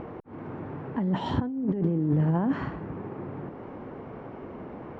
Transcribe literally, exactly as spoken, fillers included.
Alhamdulillah.